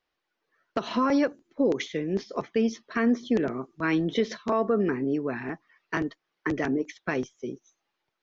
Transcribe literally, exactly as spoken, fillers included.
The higher portions of this peninsula ranges harbour many rare and endemic species.